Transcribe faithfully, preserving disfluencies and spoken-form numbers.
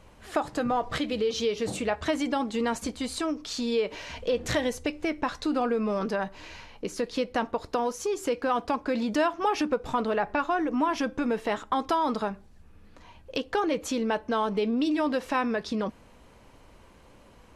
fortement privilégiée. Je suis la présidente d'une institution qui est, est très respectée partout dans le monde. Et ce qui est important aussi, c'est qu'en tant que leader, moi, je peux prendre la parole, moi, je peux me faire entendre. Et qu'en est-il maintenant des millions de femmes qui n'ont